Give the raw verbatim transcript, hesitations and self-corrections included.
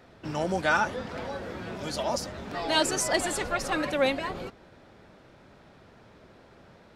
Normal guy. It was awesome. Now, is this is this your first time at the Rain Band?